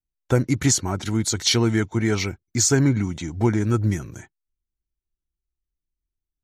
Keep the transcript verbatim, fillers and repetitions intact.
Там и присматриваются к человеку реже, и сами люди более надменны.